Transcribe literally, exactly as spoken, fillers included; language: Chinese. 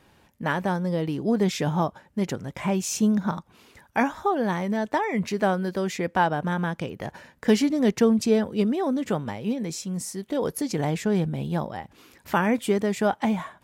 拿到那个礼物的时候那种的开心哈。而后来呢，当然知道那都是爸爸妈妈给的，可是那个中间也没有那种埋怨的心思，对我自己来说也没有哎，反而觉得说哎呀，